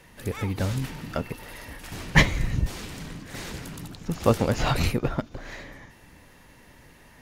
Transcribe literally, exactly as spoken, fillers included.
Okay, are you done? Okay. What the fuck am I talking about?